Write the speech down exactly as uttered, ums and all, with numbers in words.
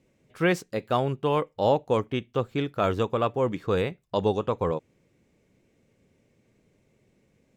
ট্ৰেচ একাউণ্টৰ অকৰ্তৃত্বশীল কাৰ্যকলাপৰ বিষয়ে অৱগত কৰক